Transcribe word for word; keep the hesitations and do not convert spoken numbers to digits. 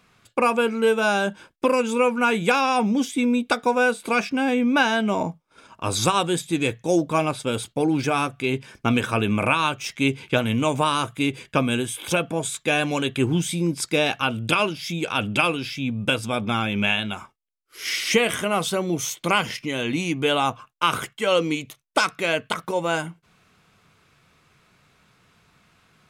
Spravedlivé, proč zrovna já musím mít takové strašné jméno? A závistivě koukal na své spolužáky, na Michaly Mráčky, Jany Nováky, Kamily Střepovské, Moniky Husínské a další a další bezvadná jména. Všechna se mu strašně líbila a chtěl mít také takové.